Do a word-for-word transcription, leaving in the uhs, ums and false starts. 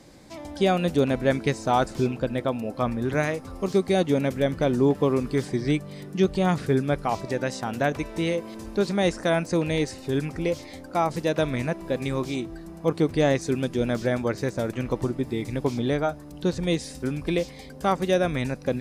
क्या उन्हें John Abraham के साथ फिल्म करने का मौका मिल रहा है, और क्योंकि यहाँ जॉन अब्राहम का लुक और उनकी फिजिक जो कि यहाँ फिल्म में काफ़ी ज़्यादा शानदार दिखती है, तो इसमें इस कारण से उन्हें इस फिल्म के लिए काफ़ी ज़्यादा मेहनत करनी होगी। और क्योंकि यहाँ इस फिल्म में John Abraham versus Arjun Kapoor भी देखने को मिलेगा, तो इसमें इस फिल्म के लिए काफ़ी ज़्यादा मेहनत करनी